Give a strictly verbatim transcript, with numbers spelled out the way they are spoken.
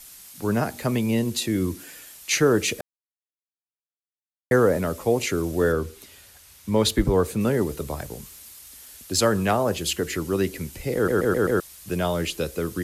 We're not coming into church era in our culture where most people are familiar with the Bible. Does our knowledge of Scripture really compare the knowledge that the